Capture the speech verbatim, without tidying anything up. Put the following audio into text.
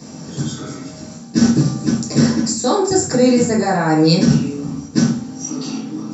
солнце скрыли за горами